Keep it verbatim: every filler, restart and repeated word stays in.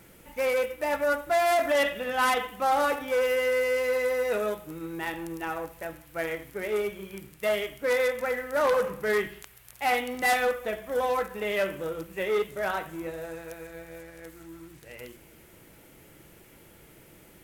It never burned like for you, and out of the grave, the grave with road fish, and out the floor levels they brought you.